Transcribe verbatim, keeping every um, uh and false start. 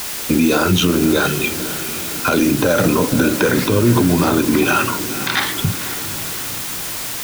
di Angelo Inganni all'interno del territorio comunale di Milano.